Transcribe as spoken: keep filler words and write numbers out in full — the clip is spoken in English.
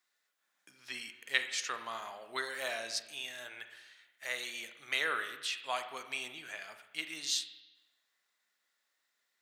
the extra mile. Whereas in a marriage like what me and you have, it is